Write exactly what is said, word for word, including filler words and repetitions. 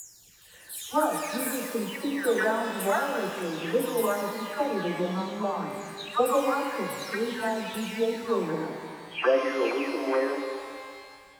Plus, users can speak their rounds wirelessly, visualize competitors online. Double options, three times P G A program. Regular weekend wear.